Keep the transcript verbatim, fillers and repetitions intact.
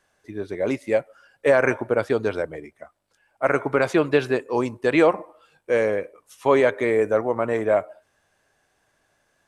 e desde Galicia, é a recuperación desde América. A recuperación desde o interior eh, foi a que, de alguma maneira,